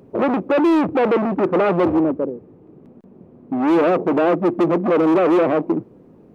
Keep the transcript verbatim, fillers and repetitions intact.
खुद कभी इस पाबंदी की खिलाफ वर्जी न करे। ये है खुदा की सिफत में रंगा हुआ हाकिम।